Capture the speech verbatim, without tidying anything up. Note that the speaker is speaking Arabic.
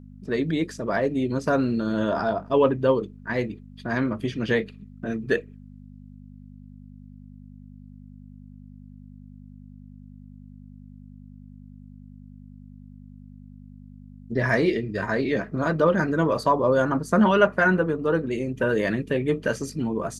تلاقيه بيكسب عادي مثلا، آه، اول الدوري عادي، فاهم؟ مفيش مشاكل. د- دي حقيقة، دي حقيقة. احنا الدوري عندنا بقى صعب قوي. انا بس انا هقول لك فعلا ده بيندرج لايه. انت يعني انت جبت اساس الموضوع.